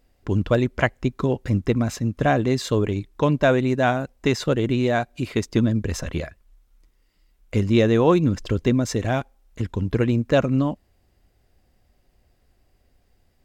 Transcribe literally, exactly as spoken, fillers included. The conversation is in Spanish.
puntual y práctico en temas centrales sobre contabilidad, tesorería y gestión empresarial. El día de hoy nuestro tema será el control interno